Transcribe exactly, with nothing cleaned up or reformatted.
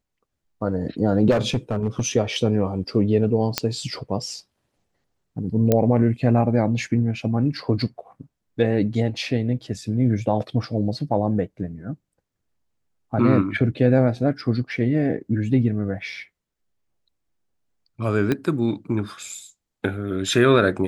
Hani yani gerçekten nüfus yaşlanıyor. Hani çoğu yeni doğan sayısı çok az. Hani bu normal ülkelerde yanlış bilmiyorsam hani çocuk ve genç şeyinin kesiminin yüzde altmış olması falan bekleniyor. Hani Hmm. Türkiye'de mesela çocuk şeyi yüzde yirmi beş. Abi evet de bu nüfus e, şey olarak mı